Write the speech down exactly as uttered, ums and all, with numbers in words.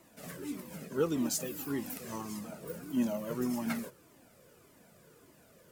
really mistake free. Um, you know, everyone